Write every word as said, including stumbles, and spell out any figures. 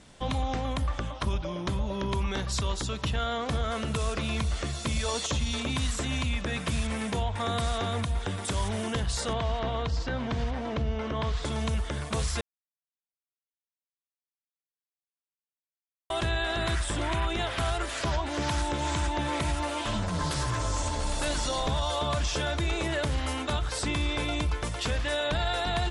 کدوم احساسو کم داریم، یا چیزی بگیم با هم تا اون احساسمون آسون واسه توی حرفمون. بذار شبیه اون وقتی که دل